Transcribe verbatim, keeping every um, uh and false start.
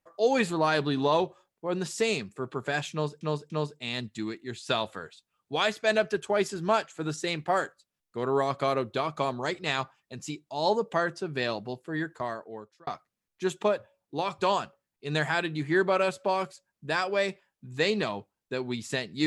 always reliably low or the same for professionals and do-it-yourselfers. Why spend up to twice as much for the same parts? Go to rock auto dot com right now and see all the parts available for your car or truck. Just put Locked On in their How Did You Hear About Us box. That way they know that we sent you.